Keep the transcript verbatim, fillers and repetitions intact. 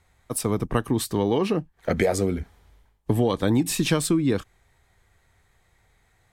в это прокрустово ложе. Обязывали. Вот, они сейчас и уехали.